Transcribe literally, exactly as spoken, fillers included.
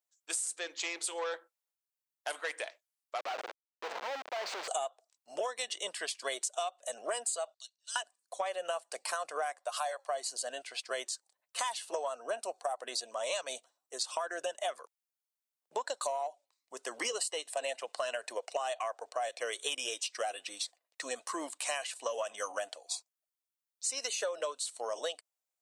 This has been James Orr. Have a great day. Bye-bye. With home prices up, mortgage interest rates up, and rents up, but not quite enough to counteract the higher prices and interest rates, cash flow on rental properties in Miami is harder than ever. Book a call with the Real Estate Financial Planner to apply our proprietary eighty-eight strategies to improve cash flow on your rentals. See the show notes for a link